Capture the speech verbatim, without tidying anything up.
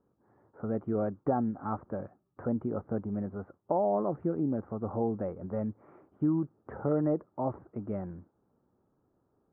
so that you are done after twenty or thirty minutes with all of your emails for the whole day, and then you turn it off again.